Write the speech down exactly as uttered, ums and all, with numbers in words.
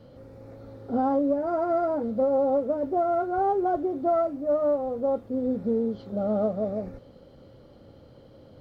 하얀 도가 도가 라기도 요로티 디시나